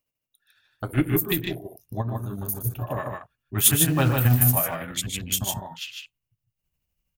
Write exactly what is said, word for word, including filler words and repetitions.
A group of people, one of them with a guitar, were sitting by the campfire singing songs.